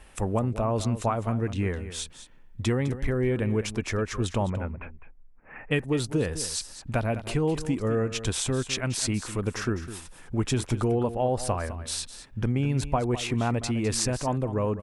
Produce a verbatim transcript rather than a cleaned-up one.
for one thousand five hundred years, during the period in which the Church was dominant. It was this that had killed the urge to search and seek for the truth, which is the goal of all science, the means by which humanity is set on the road